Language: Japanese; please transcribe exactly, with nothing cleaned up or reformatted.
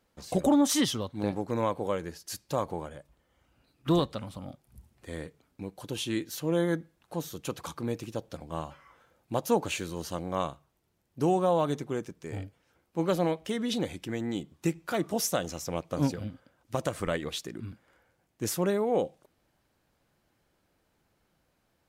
心の師でしょだって。もう僕の憧れです。ずっと憧れ。どうだったのそのでもう今年それこそちょっと革命的だったのが、松岡修造さんが動画を上げてくれてて、うん、僕がその ケービーシー の壁面にでっかいポスターにさせてもらったんですよ、うんうん、バタフライをしてる、うん、でそれを